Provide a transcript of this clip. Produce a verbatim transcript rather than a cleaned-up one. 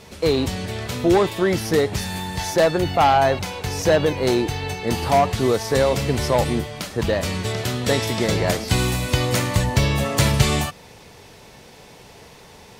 eight, four three six, seven five seven eight and talk to a sales consultant today. Thanks again, guys.